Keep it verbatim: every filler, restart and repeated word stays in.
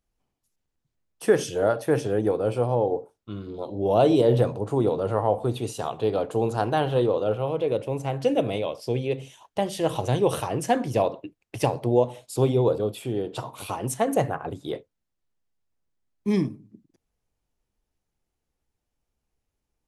确实，确实有的时候，嗯，我也忍不住，有的时候会去想这个中餐，但是有的时候这个中餐真的没有，所以，但是好像又韩餐比较比较多，所以我就去找韩餐在哪里。嗯，